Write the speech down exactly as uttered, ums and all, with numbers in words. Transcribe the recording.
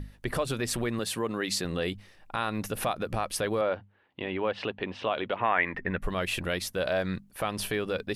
because of this winless run recently and the fact that perhaps they were, you know, you were slipping slightly behind in the promotion race, that um, fans feel that this